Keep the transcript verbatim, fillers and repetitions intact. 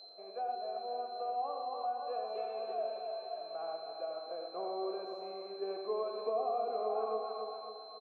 مقدم نور سید گلبارو